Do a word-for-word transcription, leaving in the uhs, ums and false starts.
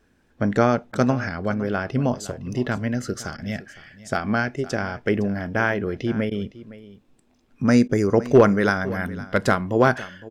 มันก็ก็ต้องหาวันเวลาที่เหมาะสมที่ทำให้นักศึกษาเนี่ยสามารถที่จะไปดูงานได้โดยที่ไม่ไม่ไปรบกวนเวลางานประจำเพราะว่า